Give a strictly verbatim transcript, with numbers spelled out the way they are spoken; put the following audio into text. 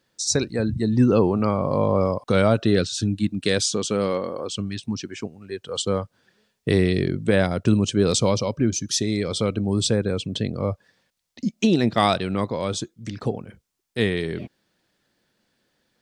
selv jeg, jeg lider under at gøre det, altså sådan give den gas, og så, og så miste motivationen lidt, og så øh, være dødmotiveret, og så også opleve succes, og så det modsatte og sådan ting. Og i en eller anden grad er det jo nok også vilkårene. Øh,